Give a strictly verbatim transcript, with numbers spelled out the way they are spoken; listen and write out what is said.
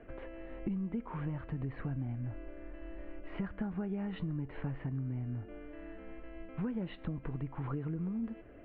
une découverte de soi-même. Certains voyages nous mettent face à nous-mêmes. Voyage-t-on pour découvrir le monde